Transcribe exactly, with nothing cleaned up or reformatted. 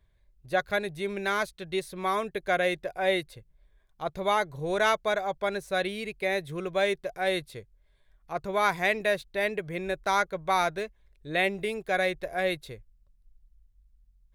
जखन gymnast dismount करैत अछि, अथवा घोड़ा पर अपन शरीरकेँ झुलबैत अछि, अथवा हैंडस्टैंड भिन्नताक बाद लैंडिंग करैत अछि।